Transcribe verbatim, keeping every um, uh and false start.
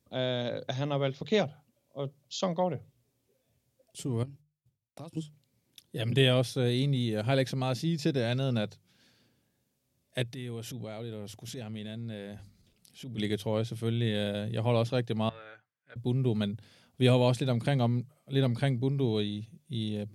at han har valgt forkert, og sådan går det. Super. Rasmus? Jamen, det er jeg også enig i. Jeg har ikke så meget at sige til det andet, end at, at det jo er super ærgerligt at skulle se ham i en anden uh, Superliga-trøje, selvfølgelig. Jeg holder også rigtig meget af Bundu, men vi har også lidt omkring, om, lidt omkring Bundu i, i